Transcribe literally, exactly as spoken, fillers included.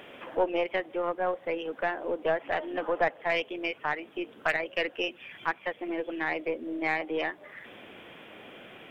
वो मेरे साथ जो होगा वो सही होगा। वो जज साहब ने बहुत अच्छा है कि मैं सारी चीज पढ़ाई करके अच्छा से मेरे को न्याय दे न्याय दिया।